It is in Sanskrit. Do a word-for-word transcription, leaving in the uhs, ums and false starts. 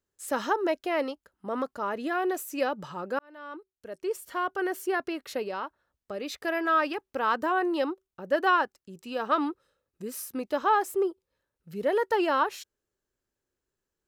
सः मेक्यानिक् मम कार्यानस्य भागानां प्रतिस्थापनस्य अपेक्षया परिष्करणाय प्राधान्यम् अददात् इति अहं विस्मितः अस्मि। विरलतया